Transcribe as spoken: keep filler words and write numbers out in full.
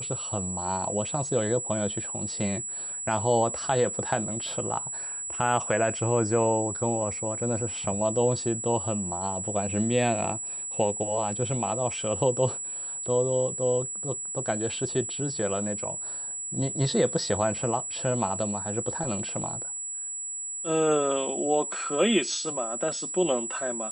是很麻。我上次有一个朋友去重庆，然后他也不太能吃辣，他回来之后就跟我说，真的是什么东西都很麻，不管是面啊、火锅啊，就是麻到舌头都都都都都都感觉失去知觉了那种。你你是也不喜欢吃辣吃麻的吗？还是不太能吃麻的？呃，我可以吃麻，但是不能太麻。